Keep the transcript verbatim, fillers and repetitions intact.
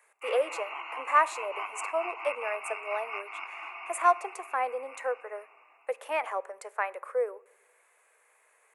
The agent, compassionate in his total ignorance of the language, has helped him to find an interpreter, but can't help him to find a crew.